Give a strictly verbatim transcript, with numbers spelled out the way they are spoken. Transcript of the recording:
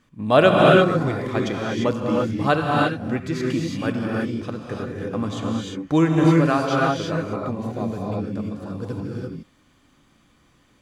ꯃꯔꯝ ꯑꯗꯨꯅ ꯑꯩꯈꯣꯏꯅ ꯊꯥꯖꯩ ꯃꯗꯨꯗꯤ ꯚꯥꯔꯠꯅ ꯕ꯭ꯔꯤꯇꯤꯁꯀꯤ ꯃꯔꯤ ꯊꯗꯠꯀꯗꯕꯅꯤ ꯑꯃꯁꯨꯡ ꯄꯨꯔꯅ ꯁ꯭ꯋꯔꯥꯖ ꯅꯠꯇ꯭ꯔꯒ ꯃꯄꯨꯡ ꯐꯥꯕ ꯅꯤꯡꯇꯝꯕ ꯐꯪꯒꯗꯕꯅꯤ꯫